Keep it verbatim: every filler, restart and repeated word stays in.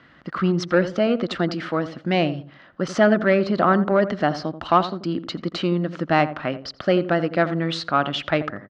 The Queen's birthday, the twenty-fourth of May, was celebrated on board the vessel Pottle Deep to the tune of the bagpipes played by the Governor's Scottish piper.